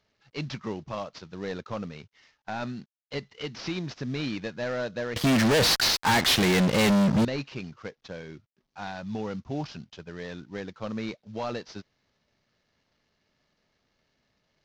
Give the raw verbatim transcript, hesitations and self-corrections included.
integral parts of the real economy, um, it, it seems to me that there are there are huge risks actually in, in making crypto uh, more important to the real real economy while it's a